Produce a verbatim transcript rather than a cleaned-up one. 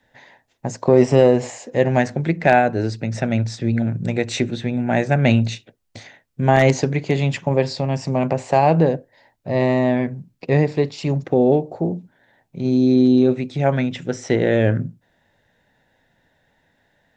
As coisas eram mais complicadas, os pensamentos vinham negativos vinham mais na mente. Mas sobre o que a gente conversou na semana passada, é, eu refleti um pouco e eu vi que realmente você